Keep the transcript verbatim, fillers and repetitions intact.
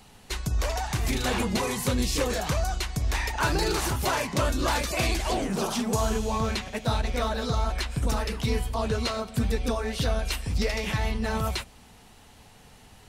Feel like the world's on your shoulder. I'm in lose a fight, but life ain't over. Don't you want it, one? I thought I got a luck. Try to give all the love to the door and shut. You ain't had enough.